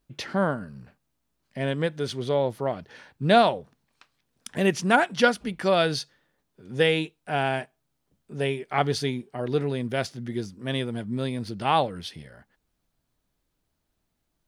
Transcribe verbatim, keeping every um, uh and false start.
turn and admit this was all a fraud. No. And it's not just because they uh, they obviously are literally invested, because many of them have millions of dollars here.